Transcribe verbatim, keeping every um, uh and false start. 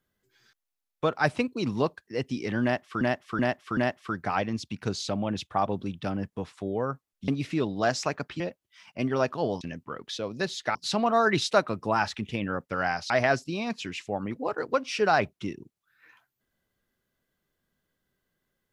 But I think we look at the internet for net for net for net for guidance because someone has probably done it before, and you feel less like a pit, and you're like, oh, well, it broke. So this guy, someone already stuck a glass container up their ass. I has the answers for me. What are, what should I do?